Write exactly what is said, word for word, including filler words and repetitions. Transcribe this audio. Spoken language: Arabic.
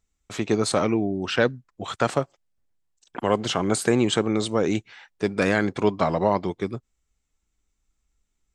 في كده سأله شاب واختفى، ما ردش على الناس تاني، وساب الناس بقى ايه، تبدأ يعني ترد على بعض وكده.